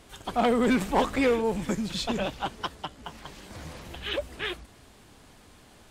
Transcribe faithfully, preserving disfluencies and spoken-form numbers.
I will fuck your woman shit.